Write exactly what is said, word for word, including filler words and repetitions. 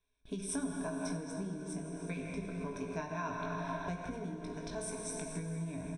He sunk up to his knees and with great difficulty got out by clinging to the tussocks that grew near.